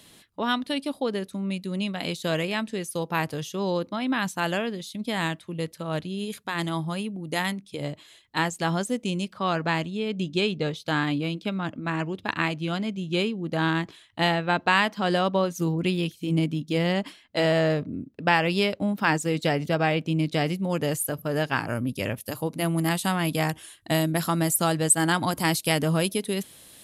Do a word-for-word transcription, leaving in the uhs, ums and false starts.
و همونطوری که خودتون میدونیم و اشاره‌ای هم توی صحبت‌ها شد، ما این مسئله رو داشتیم که در طول تاریخ بناهایی بودن که از لحاظ دینی کاربری دیگه‌ای داشتن یا اینکه مربوط به ادیان دیگه‌ای بودن و بعد حالا با ظهور یک دین دیگه برای اون فضای جدید و برای دین جدید مورد استفاده قرار می‌گرفته. خب نمونه‌ش هم اگر بخوام مثال بزنم، آتشکده هایی که توی